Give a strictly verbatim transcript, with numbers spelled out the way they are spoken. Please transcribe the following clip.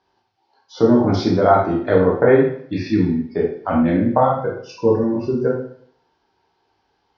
Sono considerati europei i fiumi che, almeno in parte, scorrono sul territorio.